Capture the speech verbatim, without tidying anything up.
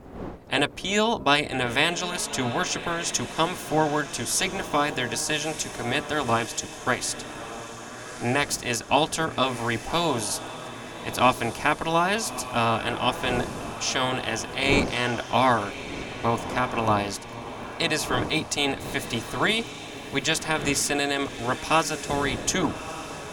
An appeal by an evangelist to worshippers to come forward to signify their decision to commit their lives to Christ. Next is Altar of Repose. It's often capitalized uh, and often shown as A and R, both capitalized. It is from eighteen fifty-three. We just have the synonym repository to.